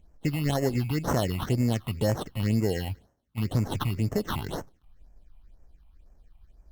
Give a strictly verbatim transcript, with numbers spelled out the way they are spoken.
figuring out what your good side is, figuring out the best angle when it comes to taking pictures.